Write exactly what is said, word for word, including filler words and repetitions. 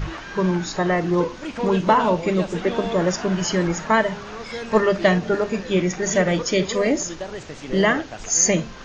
con un salario muy bajo que no cumple con todas las condiciones para. Por lo tanto, lo que quiere expresar ahí Checho es la C.